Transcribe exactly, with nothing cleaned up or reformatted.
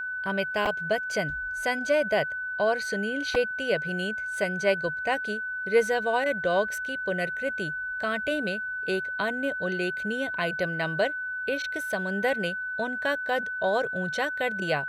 अमिताभ बच्चन, संजय दत्त और सुनील शेट्टी अभिनीत संजय गुप्ता की 'रिज़र्वायर डॉग्स' की पुनर्कृति 'कांटे' में एक अन्य उल्लेखनीय आइटम नंबर 'इश्क समुंदर' ने उनका कद और ऊंचा कर दिया।